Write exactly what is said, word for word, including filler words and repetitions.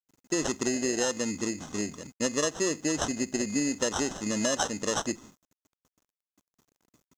Тоже провели рядом друг с другом. Над рекой площади перед ними торжественно маршем прошли